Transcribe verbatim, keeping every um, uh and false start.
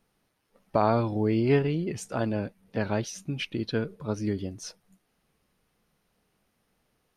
Barueri ist eine der reichsten Städte Brasiliens.